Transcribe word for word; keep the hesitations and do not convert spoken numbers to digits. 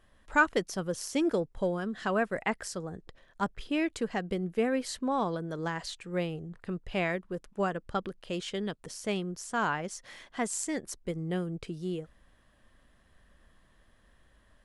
Profits of a single poem, however excellent, appear to have been very small in the last reign, compared with what a publication of the same size has since been known to yield.